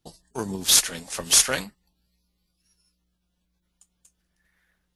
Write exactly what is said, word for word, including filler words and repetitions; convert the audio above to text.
remove string from string.